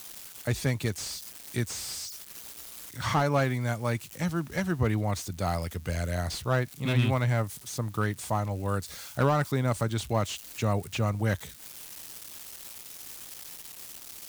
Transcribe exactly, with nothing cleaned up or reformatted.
I think it's it's highlighting that like every everybody wants to die like a badass, right? You know, mm-hmm. you want to have some great final words. Ironically enough, I just watched John, John Wick.